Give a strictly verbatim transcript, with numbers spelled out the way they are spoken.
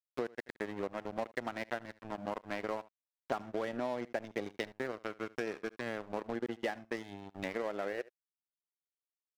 pues, digo, ¿no? El humor que manejan es un humor negro tan bueno y tan inteligente, o sea, es de ese, de ese humor muy brillante y negro a la vez.